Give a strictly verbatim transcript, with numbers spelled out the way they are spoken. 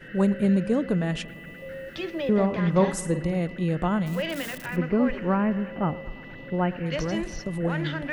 When in the Gilgamesh, Give me hero the invokes the dead Eabani, Wait a minute, I'm the ghost rises up like a breath of wind.